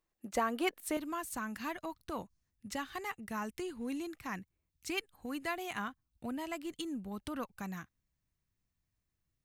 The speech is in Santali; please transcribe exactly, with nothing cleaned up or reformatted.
ᱡᱟᱸᱜᱮᱫ ᱥᱮᱨᱢᱟ ᱥᱟᱸᱜᱷᱟᱨ ᱚᱠᱛᱚ ᱡᱟᱦᱟᱱᱟᱜ ᱜᱟᱹᱞᱛᱤ ᱦᱩᱭ ᱞᱮᱱᱠᱷᱟᱱ ᱪᱮᱫ ᱦᱩᱭ ᱫᱟᱲᱮᱭᱟᱜᱼᱟ ᱚᱱᱟ ᱞᱟᱹᱜᱤᱫ ᱤᱧ ᱵᱚᱛᱚᱨᱚᱜ ᱠᱟᱱᱟ ᱾